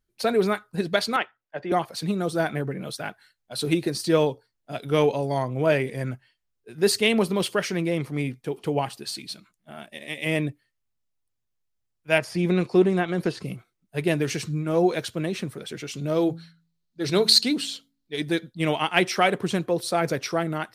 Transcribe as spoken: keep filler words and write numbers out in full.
Sunday was not his best night at the office, and he knows that, and everybody knows that. Uh, so he can still uh, go a long way. And this game was the most frustrating game for me to, to watch this season. Uh, and that's even including that Memphis game. Again, there's just no explanation for this. There's just no, there's no excuse. The, you know, I, I try to present both sides. I try not